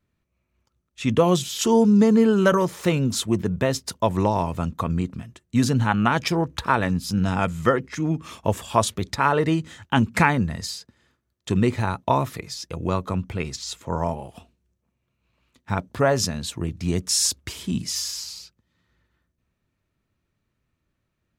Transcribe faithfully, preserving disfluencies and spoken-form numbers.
She does so many little things with the best of love and commitment, using her natural talents and her virtue of hospitality and kindness to make her office a welcome place for all. Her presence radiates peace.